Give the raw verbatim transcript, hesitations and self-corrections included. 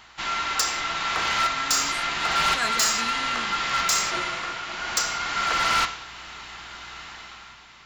Eu já vi